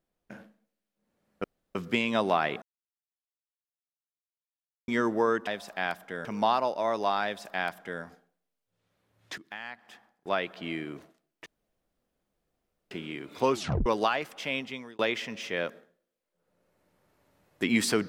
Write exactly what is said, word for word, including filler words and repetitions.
of being a light. Your word lives after, to model our lives after, to act like you, to you, closer to a life-changing relationship that you so